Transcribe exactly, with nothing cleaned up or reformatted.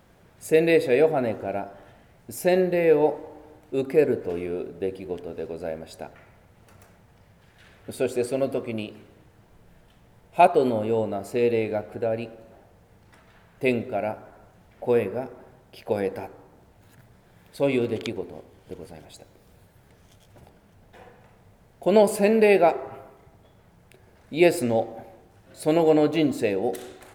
洗礼者ヨハネから洗礼を受けるという出来事でございました。そしてその時に鳩のような聖霊が下り、天から声が聞こえた、そういう出来事でございました。この洗礼がイエスのその後の人生を